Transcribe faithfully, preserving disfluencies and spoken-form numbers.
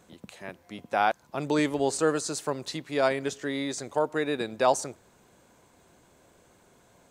You can't beat that. Unbelievable services from T P I Industries Incorporated in Delson,